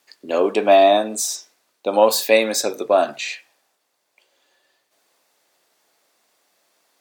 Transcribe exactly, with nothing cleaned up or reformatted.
No demands, the most famous of the bunch.